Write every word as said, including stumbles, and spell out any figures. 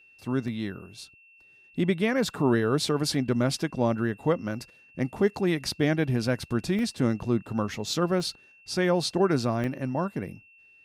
through the years. He began his career servicing domestic laundry equipment and quickly expanded his expertise to include commercial service, sales, store design, and marketing.